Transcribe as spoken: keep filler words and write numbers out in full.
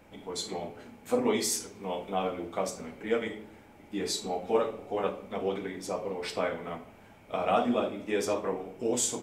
i koje smo vrlo iscrpno naveli u kaznenoj prijavi, gdje smo korak po korak navodili zapravo šta je ona radila i gdje je zapravo osoba